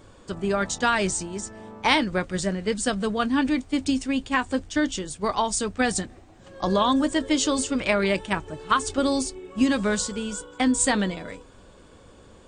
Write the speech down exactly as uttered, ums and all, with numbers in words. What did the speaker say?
of the Archdiocese and representatives of the one hundred fifty-three Catholic churches were also present, along with officials from area Catholic hospitals, universities, and seminary.